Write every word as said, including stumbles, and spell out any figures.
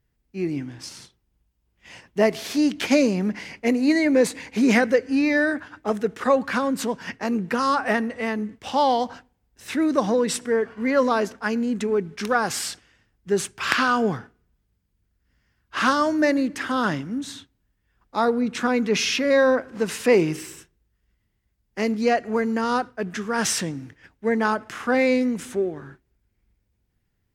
Eleumus. That he came, and Eleumus, he had the ear of the proconsul, and God and, and Paul, through the Holy Spirit, realized, I need to address this power. How many times are we trying to share the faith, and yet we're not addressing, we're not praying for